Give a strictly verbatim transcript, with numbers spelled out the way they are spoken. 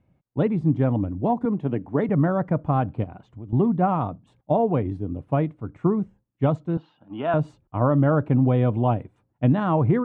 Ladies and gentlemen, welcome to the Great America Podcast with Lou Dobbs, always in the fight for truth, justice, and yes, our American way of life. And now, here